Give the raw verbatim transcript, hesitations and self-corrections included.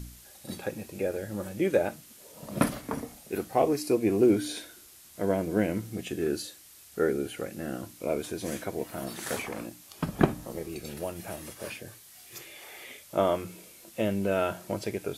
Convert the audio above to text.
and tighten it together. And when I do that, it'll probably still be loose around the rim, which it is very loose right now, but obviously there's only a couple of pounds of pressure in it, or maybe even one pound of pressure. Um, and uh, once I get those